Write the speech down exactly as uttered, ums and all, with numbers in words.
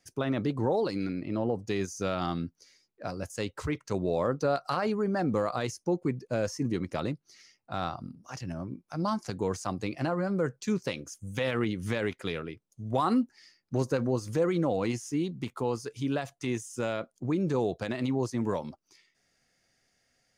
is playing a big role in, in all of this, um, uh, let's say, crypto world. Uh, I remember I spoke with uh, Silvio Micali, um, I don't know, a month ago or something, and I remember two things very, very clearly. One was that it was very noisy because he left his uh, window open and he was in Rome.